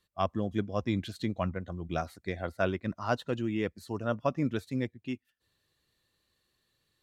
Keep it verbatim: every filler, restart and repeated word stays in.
आप लोगों के लिए बहुत ही इंटरेस्टिंग कंटेंट हम लोग ला सके हर साल। लेकिन आज का जो ये एपिसोड है ना बहुत ही इंटरेस्टिंग है, क्योंकि